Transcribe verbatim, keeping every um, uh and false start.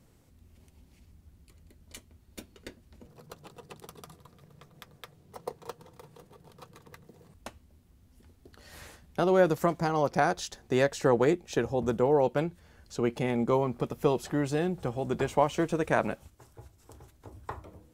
Now that we have the front panel attached, the extra weight should hold the door open so we can go and put the Phillips screws in to hold the dishwasher to the cabinet.